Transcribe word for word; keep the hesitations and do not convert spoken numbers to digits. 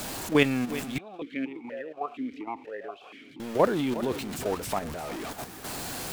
When, when you look at it, when you're working with the operators, what are you looking for to find value?